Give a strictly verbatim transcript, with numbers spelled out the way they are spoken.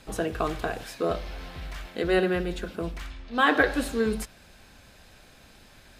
any context, but it really made me chuckle. My breakfast routine.